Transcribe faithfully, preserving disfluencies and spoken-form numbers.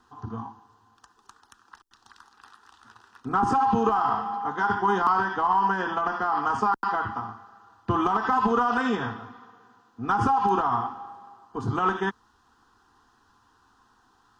नशा बुरा, अगर कोई हमारे गांव में लड़का नशा करता तो लड़का बुरा नहीं है, नशा बुरा उस लड़के